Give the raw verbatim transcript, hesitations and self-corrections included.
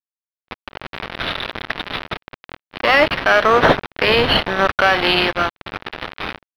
пять хороших песен Нургалиева.